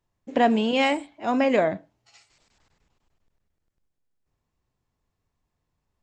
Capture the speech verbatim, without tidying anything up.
Pra mim é, é o melhor.